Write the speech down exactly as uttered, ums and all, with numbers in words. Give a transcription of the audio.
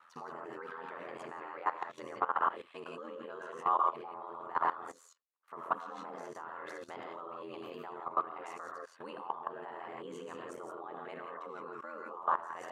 more than three hundred enzymatic reactions in your body, including those involved in hormonal balance. From functional medicine doctors, mental well-being, and female hormone experts, we all know that magnesium is the one mineral to improve all aspects